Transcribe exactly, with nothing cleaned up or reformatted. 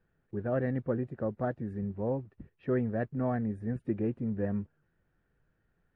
without any political parties involved, showing that no one is instigating them